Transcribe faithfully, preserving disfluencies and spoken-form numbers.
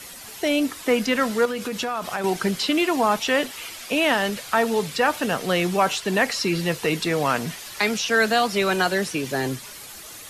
think they did a really good job. I will continue to watch it, and I will definitely watch the next season if they do one. I'm sure they'll do another season.